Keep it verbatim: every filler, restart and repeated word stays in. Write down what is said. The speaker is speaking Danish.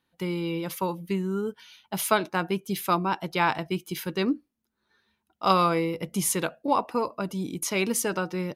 det, jeg får at vide af folk, der er vigtige for mig, at jeg er vigtig for dem, og øh, at de sætter ord på, og de italesætter det,